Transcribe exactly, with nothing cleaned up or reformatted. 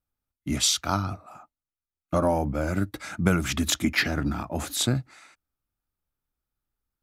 je skála. Robert byl vždycky černá ovce